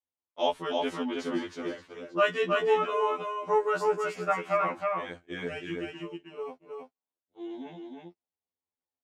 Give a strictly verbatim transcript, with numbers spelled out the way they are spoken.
All for a different different experience. Like they do on pro wrestling tees dot com. Yeah, yeah, yeah. You can do, you know. Mm-hmm.